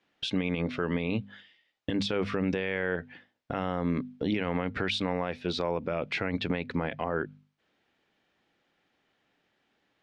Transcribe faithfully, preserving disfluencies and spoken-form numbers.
meaning for me. And so from there, um, you know, my personal life is all about trying to make my art